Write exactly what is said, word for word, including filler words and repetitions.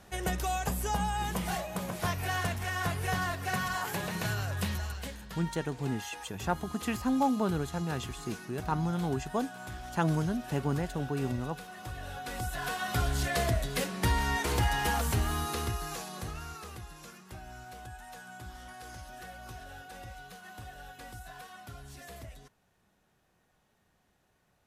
문자로 보내주십시오. 샤프 구칠삼공 번으로 참여하실 수 있고요. 단문은 오십 원, 장문은 백 원의 정보 이용료가